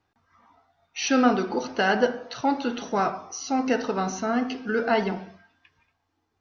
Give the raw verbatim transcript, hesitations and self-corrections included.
Chemin de Courtade, trente-trois, cent quatre-vingt-cinq Le Haillan